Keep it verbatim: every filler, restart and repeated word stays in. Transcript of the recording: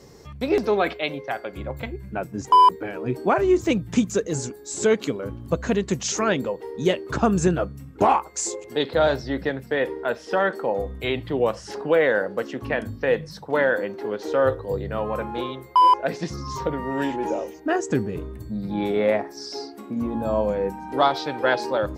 Vegans don't like any type of meat, okay? Not this apparently. Why do you think pizza is circular but cut into triangle yet comes in a box? Because you can fit a circle into a square, but you can't fit square into a circle. You know what I mean? I just sort of really dumb. Masturbate. Yes. You know it. Russian wrestler.